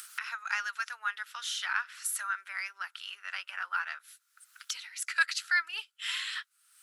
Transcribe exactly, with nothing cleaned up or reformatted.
I have I live with a wonderful chef, so I'm very lucky that I get a lot of dinners cooked for me.